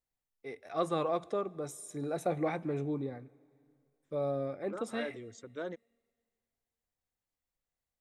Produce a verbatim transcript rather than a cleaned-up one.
إيه، اظهر اكتر، بس للاسف الواحد مشغول يعني. فانت لا صحيح. عادي، صدقني.